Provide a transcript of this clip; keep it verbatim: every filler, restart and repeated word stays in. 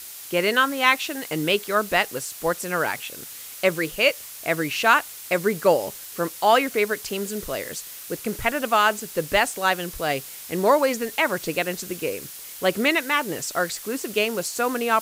Get in on the action and make your bet with Sports Interaction. Every hit, every shot, every goal from all your favorite teams and players. With competitive odds, the best live in play, and more ways than ever to get into the game. Like Minute Madness, our exclusive game with so many opportunities.